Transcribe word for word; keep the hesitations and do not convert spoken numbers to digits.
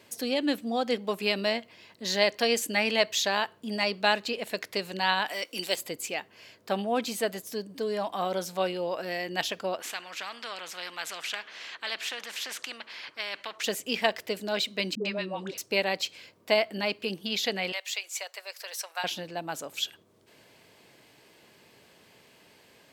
Inwestujemy w młodych, bo wiemy, że to jest najlepsza i najbardziej efektywna inwestycja. To młodzi zadecydują o rozwoju naszego samorządu, o rozwoju Mazowsza, ale przede wszystkim poprzez ich aktywność będziemy mogli wspierać te najpiękniejsze, najlepsze inicjatywy, które są ważne dla Mazowsza.